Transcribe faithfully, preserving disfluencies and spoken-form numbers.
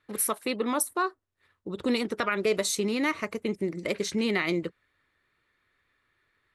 بتصفيه بالمصفى، وبتكوني انت طبعا جايبه الشنينه، حكيت انت لقيت شنينه عندك